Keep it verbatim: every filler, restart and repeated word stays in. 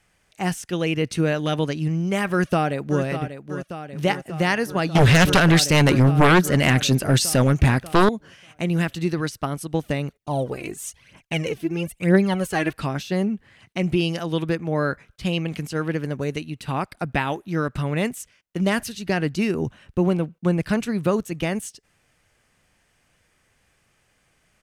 escalated to a level that you never thought it would. Thought it would. Thought it that, would. That is why you have to understand that your words and actions are so impactful, and you have to do the responsible thing always. And if it means erring on the side of caution and being a little bit more tame and conservative in the way that you talk about your opponents, then that's what you got to do. But when the when the country votes against